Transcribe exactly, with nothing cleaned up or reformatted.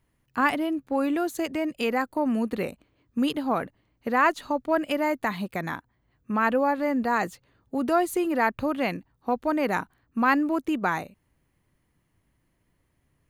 ᱟᱡᱨᱮᱱ ᱯᱳᱭᱞᱳ ᱥᱮᱫ ᱨᱮᱱ ᱮᱨᱟ ᱠᱚ ᱢᱩᱫᱽᱨᱮ ᱢᱤᱫᱦᱚᱲ ᱨᱟᱡᱽ ᱦᱚᱯᱚᱱ ᱮᱨᱟᱭ ᱛᱟᱦᱮᱸ ᱠᱟᱱᱟ, ᱢᱟᱨᱣᱟᱨ ᱨᱮᱱ ᱨᱟᱡᱽ ᱩᱫᱚᱭ ᱥᱤᱝ ᱨᱟᱴᱷᱳᱨ ᱨᱮᱱ ᱦᱚᱯᱚᱱ ᱮᱨᱟ ᱢᱟᱱᱚᱵᱚᱛᱤ ᱵᱟᱭ ᱾